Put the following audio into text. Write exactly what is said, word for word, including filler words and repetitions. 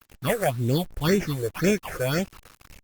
I have no place in the pit, sir.